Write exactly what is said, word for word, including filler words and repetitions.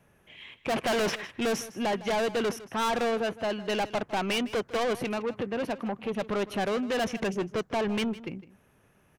que hasta los, los, las llaves de los carros, hasta el del apartamento, todo, ¿sí me hago entender? O sea, como que se aprovecharon de la situación totalmente.